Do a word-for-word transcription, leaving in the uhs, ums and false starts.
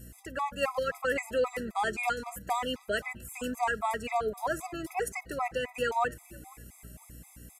got the award for his role in Bajirao Mastani, but it seems our Bajirao wasn't interested to attend the award.